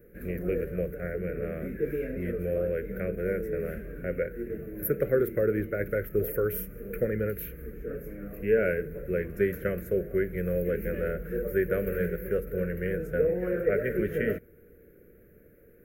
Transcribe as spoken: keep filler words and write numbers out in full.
need a little bit more time and uh, need more like confidence, and I, I bet. Is that the hardest part of these back-to-backs, those first twenty minutes? Yeah, like they jump so quick, you know, like and uh, they dominate the first twenty minutes, and I think we changed.